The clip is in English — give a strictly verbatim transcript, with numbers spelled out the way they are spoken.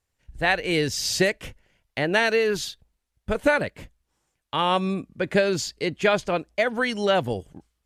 That is sick, and that is pathetic, um, because it just on every level